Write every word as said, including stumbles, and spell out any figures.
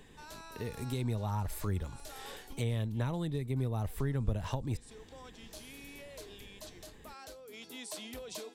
it gave me a lot of freedom. And not only did it give me a lot of freedom, but it helped me